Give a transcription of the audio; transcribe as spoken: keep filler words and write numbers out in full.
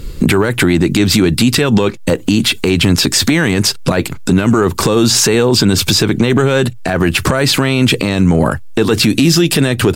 directory that gives you a detailed look at each agent's experience, like the number of closed sales in a specific neighborhood, average price range, and more. It lets you easily connect with